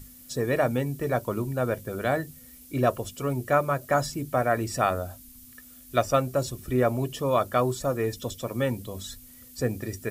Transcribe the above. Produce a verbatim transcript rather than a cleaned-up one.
severamente la columna vertebral y la postró en cama casi paralizada. La santa sufría mucho a causa de estos tormentos, se entristeció